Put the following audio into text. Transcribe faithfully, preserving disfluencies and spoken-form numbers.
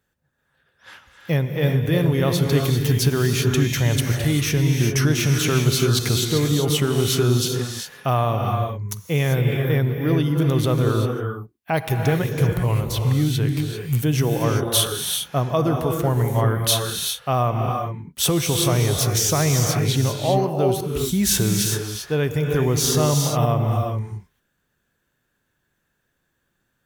And, and then we also take into consideration too transportation, nutrition services, custodial services, um, and and really even those other academic components, music, visual arts, um, other performing arts, um, social sciences, sciences, you know, all of those pieces that I think there was some... Um,